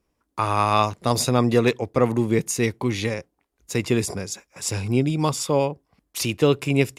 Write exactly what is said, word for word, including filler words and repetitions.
a tam se nám děly opravdu věci, jakože cítili jsme zhnilý maso, přítelkyně v